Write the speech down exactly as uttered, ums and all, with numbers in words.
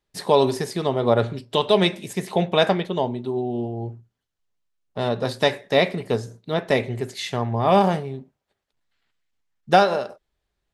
Psicólogo, esqueci o nome agora. Totalmente, esqueci completamente o nome do, ah, das tec- técnicas. Não é técnicas que chama. Ai, da,